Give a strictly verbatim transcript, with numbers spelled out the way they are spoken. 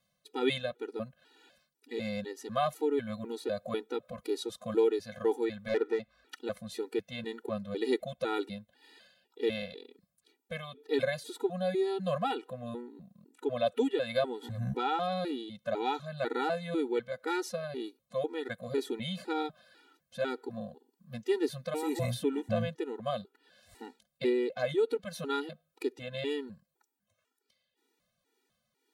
espabila, perdón, en el semáforo y luego uno se da cuenta porque esos colores, el rojo y el verde, la función que tienen cuando él ejecuta a alguien. Eh, pero el resto es como una vida normal, como, como la tuya, digamos. Uh-huh. Va y trabaja en la radio y vuelve a casa y come y recoge a su hija. O sea, como, ¿me entiendes? Es un trabajo sí, sí. absolutamente uh-huh. normal. Uh-huh. Eh, hay otro personaje que tiene...